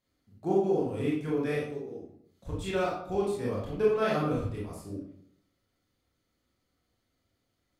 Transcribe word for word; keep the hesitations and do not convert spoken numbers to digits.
ごごうの影響でこちら高知ではとんでもない雨が降っています。